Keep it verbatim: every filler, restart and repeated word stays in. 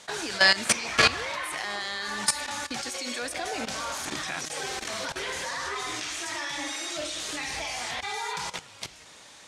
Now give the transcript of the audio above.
He learns new things and he just enjoys coming. Fantastic.